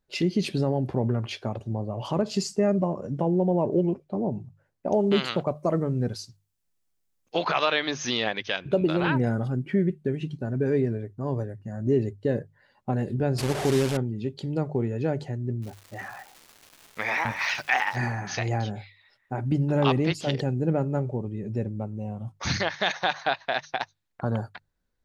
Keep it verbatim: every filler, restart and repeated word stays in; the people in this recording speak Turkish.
Şey hiçbir zaman problem çıkartılmaz abi. Haraç isteyen da- dallamalar olur, tamam mı? Ya onda Hı iki hı. tokatlar gönderirsin. O kadar eminsin yani Tabii kendinden canım, ha? yani hani tüy bit demiş, iki tane bebe gelecek, ne yapacak yani, diyecek ki hani ben seni koruyacağım diyecek. Kimden koruyacağı? Kendimden. Yani, he, Zek. yani ha, bin lira Abi vereyim sen peki. kendini benden koru diye derim ben de yani. Hani